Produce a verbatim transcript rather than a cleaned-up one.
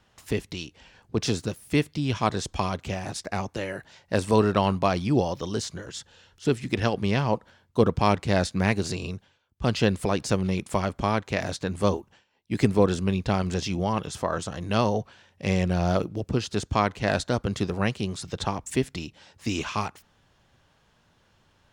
fifty, which is the fifty hottest podcast out there as voted on by you all, the listeners. So if you could help me out, go to Podcast Magazine, punch in Flight seven eighty-five Podcast, and vote. You can vote as many times as you want, as far as I know, and uh, we'll push this podcast up into the rankings of the top fifty, the hot